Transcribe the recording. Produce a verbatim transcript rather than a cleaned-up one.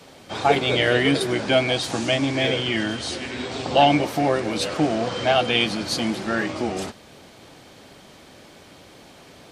Hiding areas, we've done this for many, many years. Long before it was cool. Nowadays it seems very cool.